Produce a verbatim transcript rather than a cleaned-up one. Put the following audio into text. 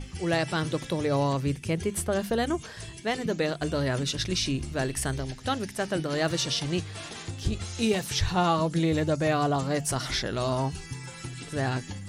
אולי הפעם דוקטור ליאור ערביד כן תצטרף אלינו, ונדבר על דריווש השלישי ואלכסנדר מוקדון, וקצת על דריווש השני, כי אי אפשר בלי לדבר על הרצח שלו. זה